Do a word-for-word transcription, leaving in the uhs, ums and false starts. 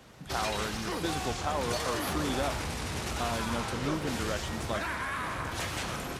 power and your physical power are freed up, uh, you know, to move in directions like